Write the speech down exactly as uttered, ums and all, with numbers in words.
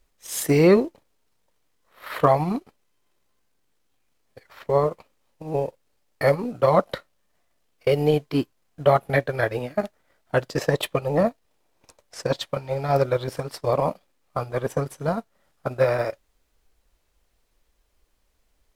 save from for m dot net dot net அடிங்க. அடிச்சு search பண்ணுங்க. சர்ச் பண்ணீங்கன்னா அதில் ரிசல்ட்ஸ் வரும். அந்த ரிசல்ட்ஸில் அந்த